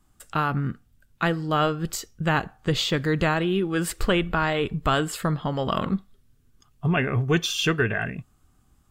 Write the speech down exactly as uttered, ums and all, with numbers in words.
Um, I loved that the sugar daddy was played by Buzz from Home Alone. Oh my God, which sugar daddy?